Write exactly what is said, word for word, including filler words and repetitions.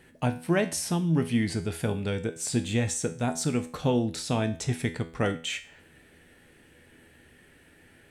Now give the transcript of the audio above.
I've read some reviews of the film, though, that suggest that that sort of cold scientific approach